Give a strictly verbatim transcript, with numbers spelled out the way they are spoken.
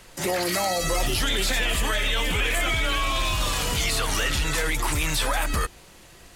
Going on, brother. Street Champs Radio. He's a legendary Queens rapper.